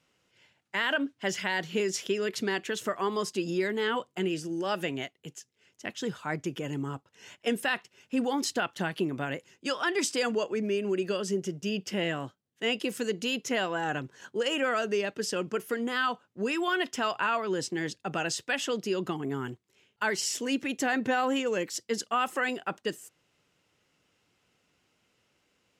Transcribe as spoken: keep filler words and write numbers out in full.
Adam has had his Helix mattress for almost a year now, and he's loving it. It's it's actually hard to get him up. In fact, he won't stop talking about it. You'll understand what we mean when he goes into detail. Thank you for the detail, Adam, later on the episode. But for now, we want to tell our listeners about a special deal going on. Our Sleepy Time Pal Helix is offering up to... Th-